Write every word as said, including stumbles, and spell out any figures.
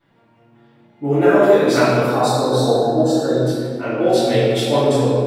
We will now get an example of Haskell's multivariate and automate respond tool.